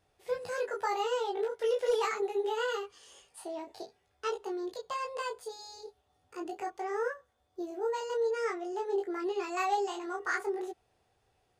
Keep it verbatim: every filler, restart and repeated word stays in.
டிஃப்ரெண்டா இருக்கு பாரு, என்னமோ புளி புளியா அங்கங்க. சரி ஓகே, அடுத்த மீன் கிட்ட வந்தாச்சு. அதுக்கப்புறம் இதுவும் வெள்ளை மீனா? வெள்ளை மீனுக்கு மண்ணு நல்லாவே இல்லை, என்னமோ பாசம் பிடிச்சி